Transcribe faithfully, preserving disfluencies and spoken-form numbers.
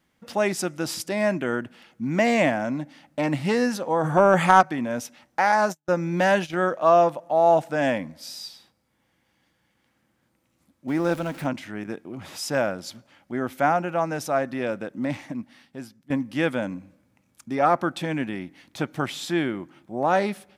place of the standard man and his or her happiness as the measure of all things. We live in a country that says we were founded on this idea that man has been given the opportunity to pursue life